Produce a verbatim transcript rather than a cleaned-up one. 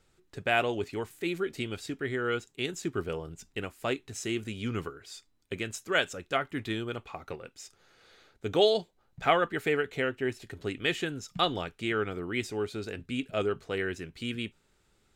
to battle with your favorite team of superheroes and supervillains in a fight to save the universe against threats like Doctor Doom and Apocalypse. The goal? Power up your favorite characters to complete missions, unlock gear and other resources, and beat other players in PvP.